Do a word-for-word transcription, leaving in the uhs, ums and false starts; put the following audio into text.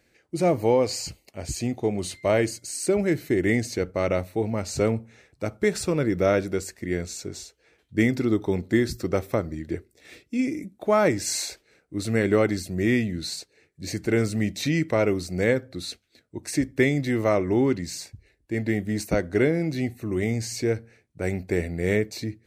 Os avós, assim como os pais, são referência para a formação da personalidade das crianças, dentro do contexto da família. E quais os melhores meios de se transmitir para os netos o que se tem de valores, tendo em vista a grande influência da internet